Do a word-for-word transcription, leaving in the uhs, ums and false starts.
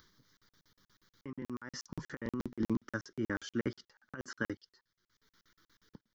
In den meisten Fällen gelingt das eher schlecht als recht.